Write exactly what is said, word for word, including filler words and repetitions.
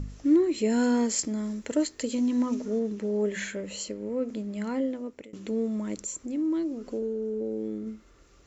Ну ясно, просто я не могу больше всего гениального придумать, не могу.